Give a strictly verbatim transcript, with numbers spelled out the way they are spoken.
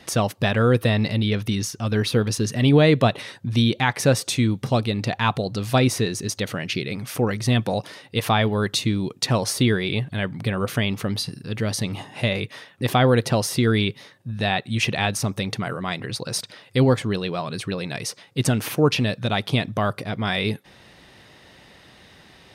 itself better than any of these other services anyway, but the access to plug into Apple devices is differentiating. For example, if I were to tell Siri, and I'm going to refrain from addressing Hey, if I were to tell Siri that you should add something to my reminders list, it works really well and is really nice. It's unfortunate that I can't bark at my